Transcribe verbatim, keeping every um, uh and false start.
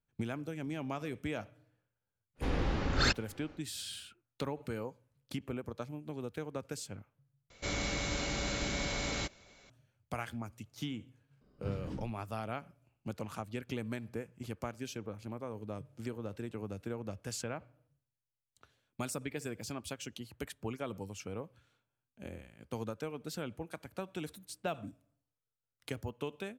Μιλάμε τώρα για μια ομάδα η οποία το τελευταίο της τρόπαιο κύπελλο πρωτάθλημα το ογδόντα τρία ογδόντα τέσσερα. Πραγματική ε, ομαδάρα με τον Χαβιέρ Κλεμέντε. Είχε πάρει δύο σερί πρωταθλήματα, το ογδόντα δύο ογδόντα τρία και ογδόντα τρία ογδόντα τέσσερα. Μάλιστα μπήκα στη διαδικασία να ψάξω και έχει παίξει πολύ καλό ποδόσφαιρο. Ε, το ογδόντα τρία ογδόντα τέσσερα λοιπόν κατακτά το τελευταίο της double. Και από τότε